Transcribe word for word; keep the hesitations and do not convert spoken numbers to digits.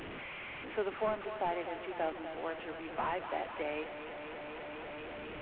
So the Forum decided in two thousand four to revive that day